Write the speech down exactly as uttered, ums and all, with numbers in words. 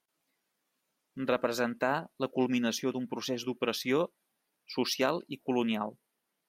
Representà la culminació d'un procés d'opressió social i colonial.